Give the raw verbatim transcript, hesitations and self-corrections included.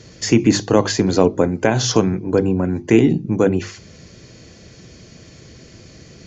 Municipis pròxims al pantà són Benimantell, Benifallet,